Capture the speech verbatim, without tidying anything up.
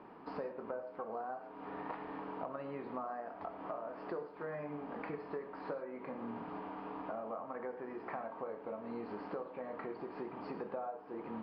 Save the best for last. I'm going to use my uh, steel string acoustic so you can, uh, I'm going to go through these kind of quick, but I'm going to use a steel string acoustic so you can see the dots, so you can